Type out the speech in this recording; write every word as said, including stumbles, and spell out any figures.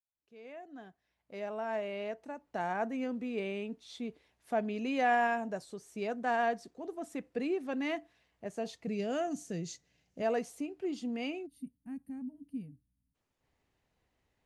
Pequena, ela é tratada em ambiente familiar, da sociedade. Quando você priva, né, essas crianças, elas simplesmente acabam o quê?